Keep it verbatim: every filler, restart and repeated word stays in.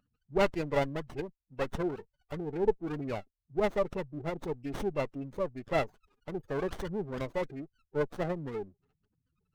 या केंद्रांमध्ये बछौर आणि रेड पूर्णिया यासारख्या बिहारच्या देशी जातींचा विकास आणि संरक्षण होण्यासाठी प्रोत्साहन मिळेल.